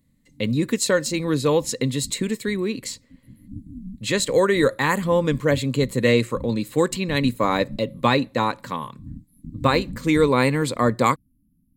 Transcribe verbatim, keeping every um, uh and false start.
and you could start seeing results in just two to three weeks. Just order your at-home impression kit today for only fourteen ninety-five dollars at byte dot com. Byte clear liners are doc-